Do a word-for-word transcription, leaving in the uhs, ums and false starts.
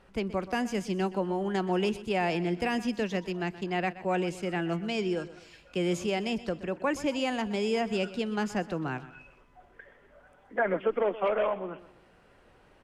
esta importancia, sino como una molestia en el tránsito. Ya te imaginarás cuáles eran los medios que decían esto, pero ¿cuáles serían las medidas de aquí en más a tomar? Mira, nosotros ahora vamos a